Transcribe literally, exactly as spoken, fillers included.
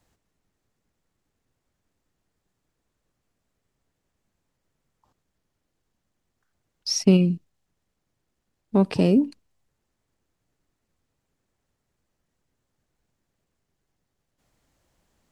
Sí, ok.